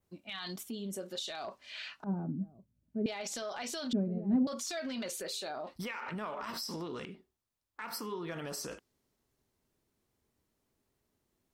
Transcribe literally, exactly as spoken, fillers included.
and themes of the show. Um, but yeah, I still I still enjoyed it, and I will certainly miss this show. Yeah, no, absolutely. Absolutely gonna miss it.